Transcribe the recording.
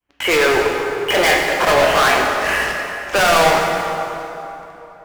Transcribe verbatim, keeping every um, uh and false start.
to connect the public line. So